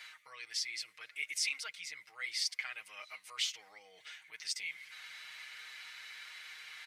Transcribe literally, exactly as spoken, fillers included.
early in the season, but it, it seems like he's embraced kind of a, a versatile role with his team.